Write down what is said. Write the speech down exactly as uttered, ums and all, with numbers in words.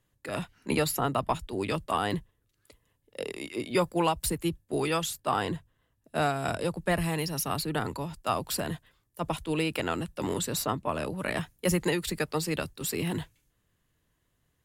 niin jossain tapahtuu jotain. Joku lapsi tippuu jostain, joku perheenisä saa sydänkohtauksen, tapahtuu liikenneonnettomuus, jossa on paljon uhreja. Ja sitten ne yksiköt on sidottu siihen